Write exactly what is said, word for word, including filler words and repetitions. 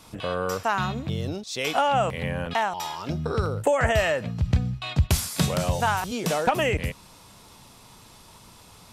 her thumb in shape of and L on her forehead. Well, the year coming.